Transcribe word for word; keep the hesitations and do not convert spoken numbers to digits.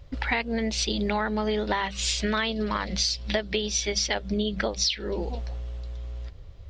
Pregnancy normally lasts nine months, the basis of Naegele's rule.